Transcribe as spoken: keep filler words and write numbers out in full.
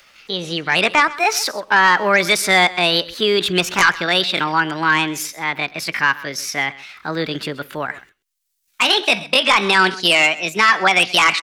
Is he right about this, or, uh, or is this a, a huge miscalculation along the lines uh, that Isikoff was uh, alluding to before? I think the big unknown here is not whether he actually